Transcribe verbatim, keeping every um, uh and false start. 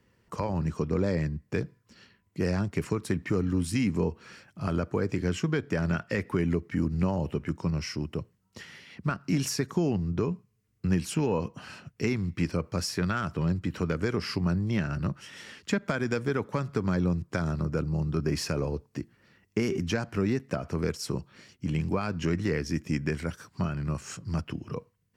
conico, dolente, che è anche forse il più allusivo alla poetica schubertiana, è quello più noto, più conosciuto. Ma il secondo, nel suo empito appassionato, un empito davvero schumanniano, ci appare davvero quanto mai lontano dal mondo dei salotti e già proiettato verso il linguaggio e gli esiti del Rachmaninoff maturo.